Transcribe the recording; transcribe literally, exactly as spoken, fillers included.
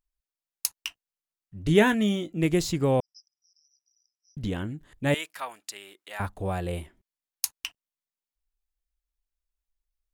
Diani nĩ gĩcigo Dian na ĩ kaunti ya Kwale.